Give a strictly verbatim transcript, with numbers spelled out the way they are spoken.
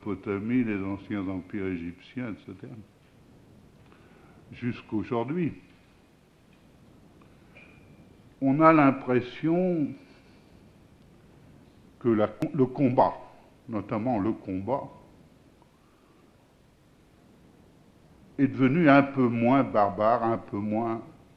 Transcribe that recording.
Mésopotamie, les anciens empires égyptiens, et cetera. Jusqu'aujourd'hui. On a l'impression que la, le combat, notamment le combat, est devenu un peu moins barbare, un peu moins